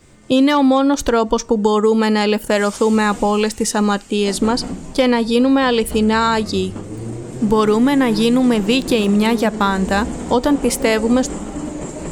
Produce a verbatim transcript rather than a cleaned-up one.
Είναι ο μόνος τρόπος που μπορούμε να ελευθερωθούμε από όλες τις αμαρτίες μας και να γίνουμε αληθινά Άγιοι. Μπορούμε να γίνουμε δίκαιοι μια για πάντα όταν πιστεύουμε